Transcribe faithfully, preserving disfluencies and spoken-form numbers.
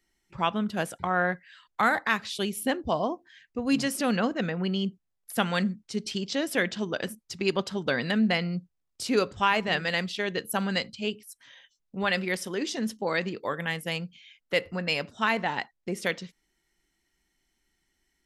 problem to us are, are actually simple, but we just don't know them. And we need someone to teach us or to, to be able to learn them, then to apply them. And I'm sure that someone that takes one of your solutions for the organizing, that when they apply that, they start to